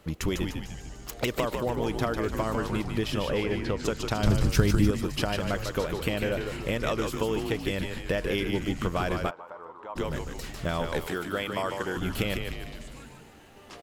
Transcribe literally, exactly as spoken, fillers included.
He tweeted, if our formerly targeted farmers need additional aid until such time as the trade deals with China, Mexico, and Canada and others fully kick in, that aid will be provided by the federal government. Now, if you're a grain marketer, you can't